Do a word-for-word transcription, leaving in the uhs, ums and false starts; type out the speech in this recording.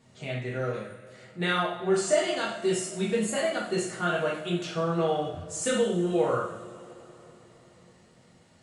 Cam did earlier. Now, we're setting up this, we've been setting up this kind of like internal civil war